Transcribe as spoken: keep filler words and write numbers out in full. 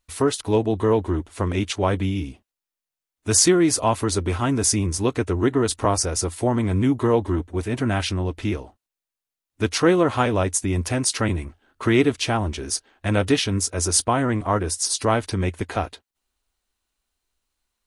first global girl group from H Y B E. The series offers a behind-the-scenes look at the rigorous process of forming a new girl group with international appeal. The trailer highlights the intense training, creative challenges, and auditions as aspiring artists strive to make the cut.